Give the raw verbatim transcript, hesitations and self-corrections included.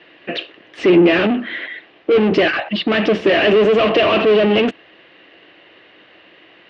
zehn Jahren. Und ja, ich mag das sehr. Also es ist auch der Ort, wo ich am längsten